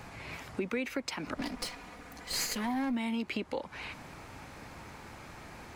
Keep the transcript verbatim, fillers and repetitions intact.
We breed for temperament. So many people